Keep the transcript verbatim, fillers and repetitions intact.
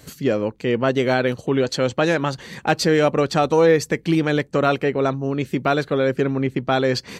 anunciado que va a llegar en julio a H B O España. Además, H B O ha aprovechado todo este clima electoral que hay con las municipales, con las elecciones municipales